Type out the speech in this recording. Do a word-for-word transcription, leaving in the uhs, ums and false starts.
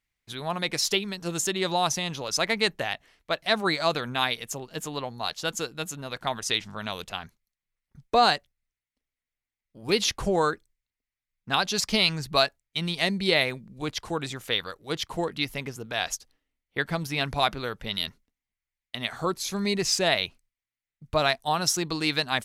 because we want to make a statement to the city of Los Angeles. Like, I get that. But every other night, it's a, it's a little much. That's a that's another conversation for another time. But which court, not just Kings, but in the N B A, which court is your favorite? Which court do you think is the best? Here comes the unpopular opinion. And it hurts for me to say, but I honestly believe it, and I